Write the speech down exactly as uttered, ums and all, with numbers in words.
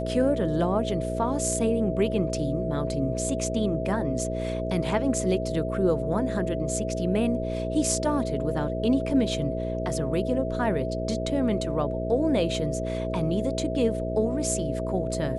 secured a large and fast-sailing brigantine mounting sixteen guns, and having selected a crew of one hundred sixty men, he started without any commission as a regular pirate determined to rob all nations and neither to give or receive quarter.